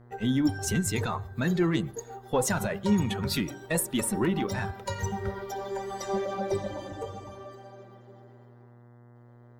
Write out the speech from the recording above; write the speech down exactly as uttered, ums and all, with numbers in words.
A U 闲斜杠 Mandarin 或下载应用程序 S B S Radio App。